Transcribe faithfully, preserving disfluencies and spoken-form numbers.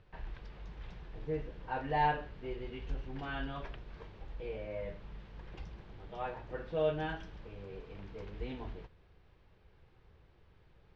Entonces, hablar de derechos humanos, eh, no todas las personas eh, entendemos de